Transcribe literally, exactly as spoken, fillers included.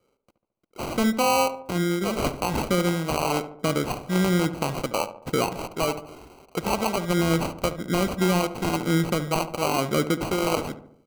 simple and not as frustrating way, but extremely possible, too. Like, it's not one of the most, but most V I P inside background, like, it's, uh,